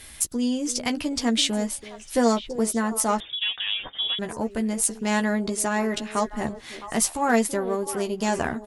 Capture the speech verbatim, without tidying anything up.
Displeased and contemptuous, Philip was not soft an openness of manner and desire to help him as far as their roads lay together.